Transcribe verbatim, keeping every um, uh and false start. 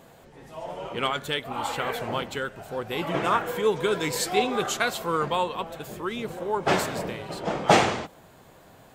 You know, I've taken those chops from Mike Jarrett before. They do not feel good. They sting the chest for about up to three or four business days.